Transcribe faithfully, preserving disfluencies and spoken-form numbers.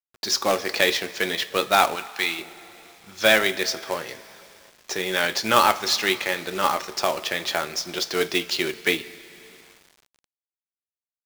disqualification finish, but that would be very disappointing. To, you know, to not have the streak end and not have the title change hands and just do a D Q would be